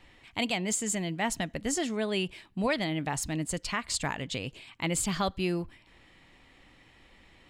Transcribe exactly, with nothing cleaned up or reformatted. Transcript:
And again, this is an investment, but this is really more than an investment. It's a tax strategy, and it's to help you